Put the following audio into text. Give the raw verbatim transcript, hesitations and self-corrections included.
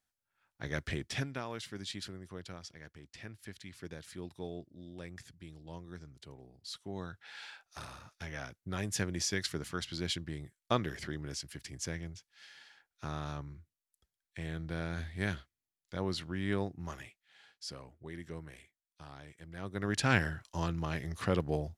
I got paid ten dollars for the Chiefs winning the coin toss. I got paid ten fifty for that field goal length being longer than the total score. Uh, I got nine seventy-six for the first possession being under three minutes and fifteen seconds. Um, and uh, yeah, that was real money. So way to go, me. I am now going to retire on my incredible